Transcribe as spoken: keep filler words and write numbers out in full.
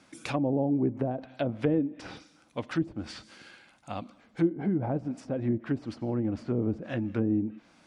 come along with that event of Christmas. Um, who, who hasn't sat here Christmas morning in a service and been